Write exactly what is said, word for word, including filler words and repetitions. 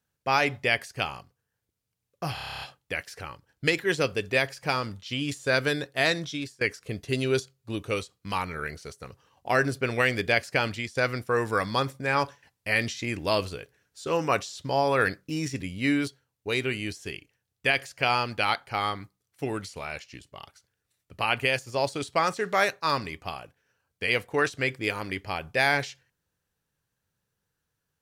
by Dexcom. Ah, Dexcom, makers of the Dexcom G seven and G six continuous glucose monitoring system. Arden's been wearing the Dexcom G seven for over a month now, and she loves it. So much smaller and easy to use. Wait till you see. Dexcom.com forward slash juicebox. The podcast is also sponsored by Omnipod. They, of course, make the Omnipod Dash.